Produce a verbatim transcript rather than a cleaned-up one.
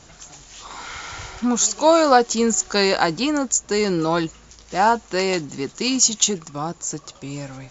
мужское латинское одиннадцатое ноль пятое две тысячи двадцать первый